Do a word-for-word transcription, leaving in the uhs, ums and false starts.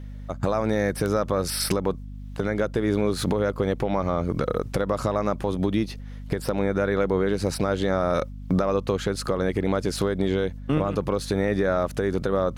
hlavne cez zápas, lebo ten negativizmus Bohu ako nepomáha. Treba chalana povzbudiť, keď sa mu nedarí, lebo vie, že sa snaží a dáva do toho všetko, ale niekedy máte svoje dni, že mm-hmm. vám to proste nejde a vtedy to treba